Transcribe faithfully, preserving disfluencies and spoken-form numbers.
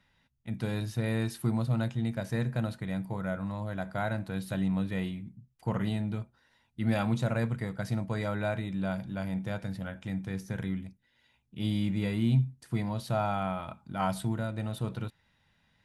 Entonces fuimos a una clínica cerca, nos querían cobrar un ojo de la cara, entonces salimos de ahí corriendo y me da mucha rabia porque yo casi no podía hablar y la, la gente de atención al cliente es terrible. Y de ahí fuimos a la Asura de nosotros